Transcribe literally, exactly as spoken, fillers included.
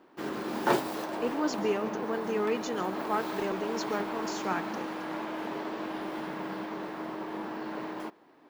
It was built when the original park buildings were constructed.